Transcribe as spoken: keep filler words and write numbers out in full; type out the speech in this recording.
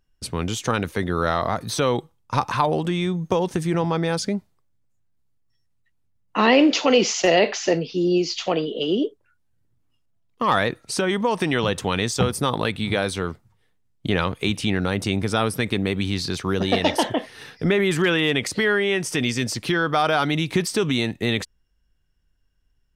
This one, just trying to figure out. So h how old are you both, if you don't mind me asking? I'm twenty-six and he's twenty-eight. All right. So you're both in your late twenties. So it's not like you guys are, you know, eighteen or nineteen. Because I was thinking maybe he's just really inex maybe he's really inexperienced and he's insecure about it. I mean, he could still be in inexperienced.